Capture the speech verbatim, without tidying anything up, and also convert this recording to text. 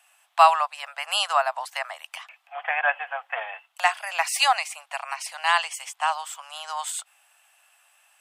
Paulo, bienvenido a La Voz de América. Muchas gracias a ustedes. Las relaciones internacionales de Estados Unidos